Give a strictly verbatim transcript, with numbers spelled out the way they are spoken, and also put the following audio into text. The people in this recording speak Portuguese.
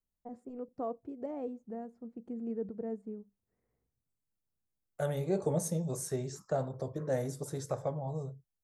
assim, no top dez das fanfics lidas do Brasil. Amiga, como assim? Você está no top dez, você está famosa.